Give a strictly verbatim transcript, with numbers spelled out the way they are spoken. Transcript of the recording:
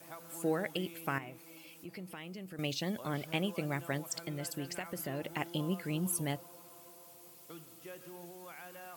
four eight five. You can find information on anything referenced in this week's episode at amy green smith